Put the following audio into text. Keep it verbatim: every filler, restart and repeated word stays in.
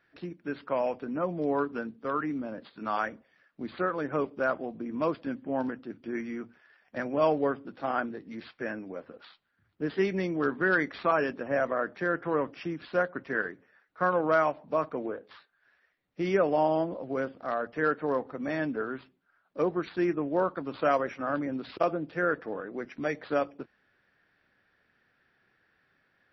keep this call to no more than thirty minutes tonight. We certainly hope that will be most informative to you and well worth the time that you spend with us. This evening, we're very excited to have our Territorial Chief Secretary, Colonel Ralph Buckowitz. He, along with our territorial commanders, oversee the work of the Salvation Army in the Southern Territory, which makes up the